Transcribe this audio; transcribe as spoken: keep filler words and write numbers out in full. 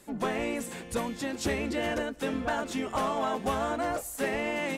ways. Don't you change anything about you, oh I wanna say